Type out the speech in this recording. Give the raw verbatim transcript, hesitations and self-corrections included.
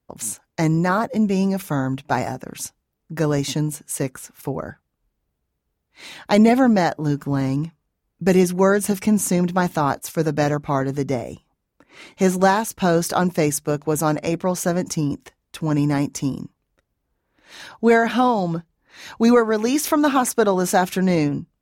and not in being affirmed by others. Galatians six four. I never met Luke Lang, but his words have consumed my thoughts for the better part of the day. His last post on Facebook was on April seventeenth, twenty nineteen. We're home. We were released from the hospital this afternoon.